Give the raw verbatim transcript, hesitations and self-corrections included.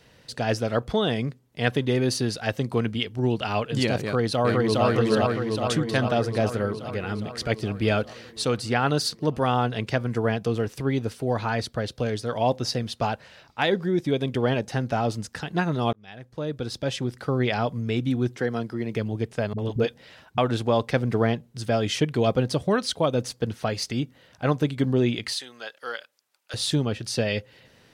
guys that are playing. Anthony Davis is, I think, going to be ruled out, and yeah, Steph yeah. Curry's already ruled out. There's already two ten thousand guys that are, again, I'm expected to be out. So it's Giannis, LeBron, and Kevin Durant. Those are three of the four highest-priced players. They're all at the same spot. I agree with you. I think Durant at ten thousand is not an automatic play, but especially with Curry out, maybe with Draymond Green, again, we'll get to that in a little bit, out as well. Kevin Durant's value should go up, and it's a Hornets squad that's been feisty. I don't think you can really assume that, or assume, I should say,